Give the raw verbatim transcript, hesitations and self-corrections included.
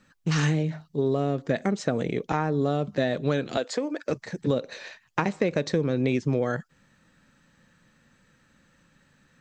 I love that. I'm telling you, I love that when a tuna uh, c look, I think a tuna needs more